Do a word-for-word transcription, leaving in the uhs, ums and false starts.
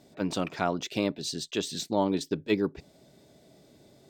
happens on college campuses, just as long as the bigger